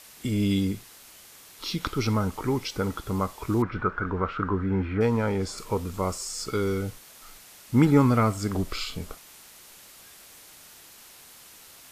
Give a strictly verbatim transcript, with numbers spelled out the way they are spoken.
I ci, którzy mają klucz, ten, kto ma klucz do tego waszego więzienia, jest od was y, milion razy głupszy.